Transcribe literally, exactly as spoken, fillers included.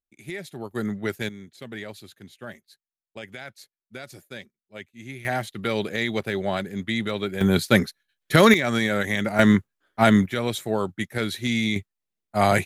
he has to work within within somebody else's constraints. Like that's that's a thing. Like he has to build A, what they want, and B, build it in his things. Tony, on the other hand, I'm I'm jealous for because he uh